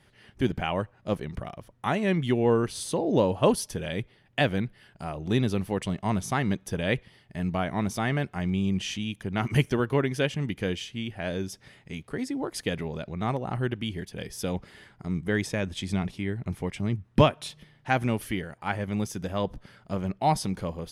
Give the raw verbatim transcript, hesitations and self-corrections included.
through the power of improv. I am your solo host today, Evan. Uh, Lynn is unfortunately on assignment today, and by on assignment, I mean she could not make the recording session because she has a crazy work schedule that would not allow her to be here today. So I'm very sad that she's not here, unfortunately, but have no fear. I have enlisted the help of an awesome co-host